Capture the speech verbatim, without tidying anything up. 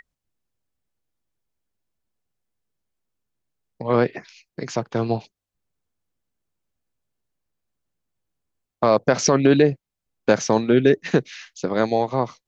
Ouais, exactement. Ah, personne ne l'est. Personne ne l'est. C'est vraiment rare.